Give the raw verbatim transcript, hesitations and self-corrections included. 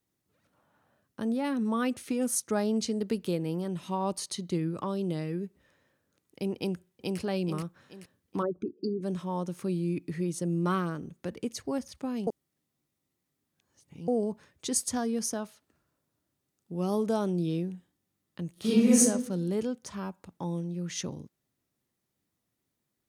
And yeah, might feel strange in the beginning and hard to do, I know, in, in, in Claymore. In, in, might be even harder for you who is a man, but it's worth trying. Or just tell yourself, well done you, and give yourself a little tap on your shoulder.